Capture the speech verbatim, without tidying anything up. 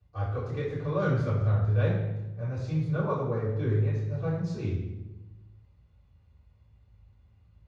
I've got to get to Cologne sometime today, and there seems no other way of doing it that I can see.